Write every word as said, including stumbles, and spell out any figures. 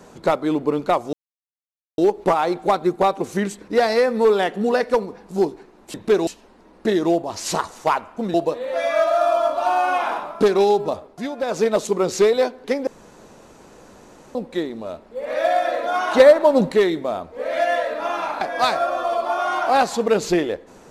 de cabelo branco, avô, pai, quatro de quatro filhos. E aí, moleque, moleque é um... Peroba, peroba, safado, comiba. Peroba! Peroba. Viu o desenho na sobrancelha? Quem não queima? Queima! Queima ou não queima? Queima! Olha, olha a sobrancelha.